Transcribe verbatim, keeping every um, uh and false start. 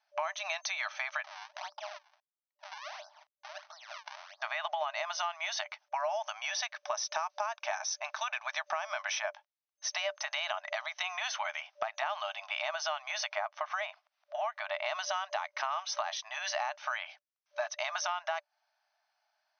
Barging into your favorite... Available on Amazon Music, or all the music plus top podcasts included with your Prime membership. Stay up to date on everything newsworthy by downloading the Amazon Music app for free. Or go to amazon.com slash news ad free. That's Amazon dot com.